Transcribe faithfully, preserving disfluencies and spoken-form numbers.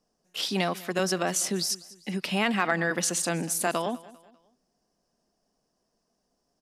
you know, for those of us who's, who can have our nervous system settle,